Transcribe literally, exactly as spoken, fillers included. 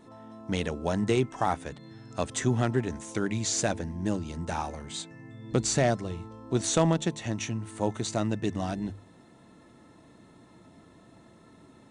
made a one-day profit of two hundred thirty-seven million dollars. But sadly, with so much attention focused on the bin Laden